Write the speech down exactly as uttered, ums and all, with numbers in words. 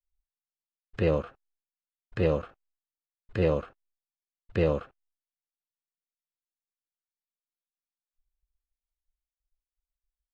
peor, peor, peor, peor.